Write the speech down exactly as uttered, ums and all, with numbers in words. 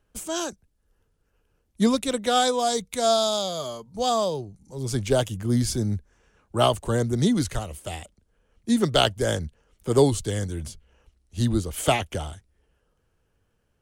fat. You look at a guy like, uh, well, I was going to say Jackie Gleason, Ralph Cramden. He was kind of fat. Even back then, for those standards, he was a fat guy.